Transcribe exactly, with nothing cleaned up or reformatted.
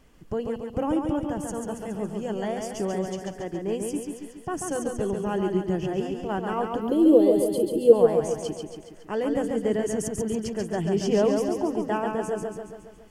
pró-implantação da Ferrovia Leste-Oeste Catarinense, passando pelo Vale do Itajaí, Planalto, Meio-Oeste e Oeste. Além das lideranças políticas da região, estão convidadas as